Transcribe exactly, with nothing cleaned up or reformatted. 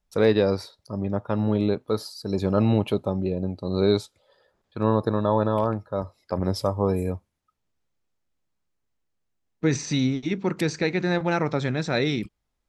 estrellas, también acá muy, le- pues se lesionan mucho también, entonces si uno no tiene una buena banca, también está jodido. Pues sí, porque es que hay que tener buenas rotaciones ahí.